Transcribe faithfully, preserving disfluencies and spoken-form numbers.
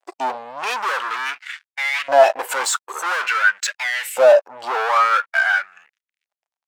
immediately in uh, the first quadrant of uh, your um,